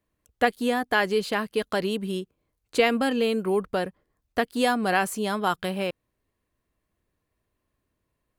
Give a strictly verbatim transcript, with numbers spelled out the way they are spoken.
تکیہ تاج شاہ کے قریب ہی Chamberlain road پر تکیہ مراثیاں واقع ہے ۔